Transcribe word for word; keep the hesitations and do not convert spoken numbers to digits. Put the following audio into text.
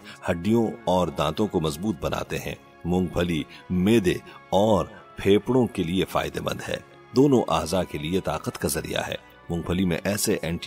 हड्डियों और दांतों को मजबूत बनाते हैं। मूंगफली मेदे और फेफड़ों के लिए फायदेमंद है। दोनों आज़ा के लिए ताकत का जरिया है। मूंगफली में ऐसे एंटी